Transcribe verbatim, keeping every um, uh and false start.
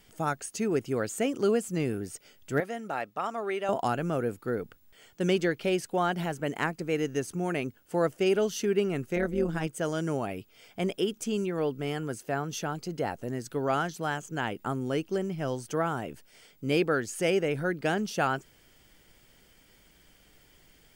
Fox two with your Saint Louis news, driven by Bomarito Automotive Group. The Major K Squad has been activated this morning for a fatal shooting in Fairview Heights, Illinois. An eighteen-year-old man was found shot to death in his garage last night on Lakeland Hills Drive. Neighbors say they heard gunshots